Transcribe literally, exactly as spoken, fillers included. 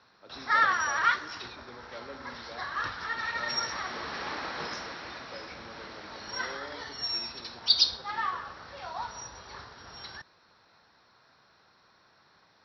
agilità di se ci devo che alla lunga diciamo